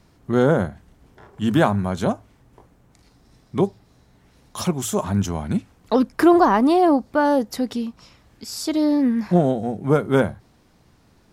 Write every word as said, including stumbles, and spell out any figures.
왜? 입이 안 맞아? 너 칼국수 안 좋아하니? 어, 그런 거 아니에요, 오빠. 저기 실은... 어, 어, 왜, 왜?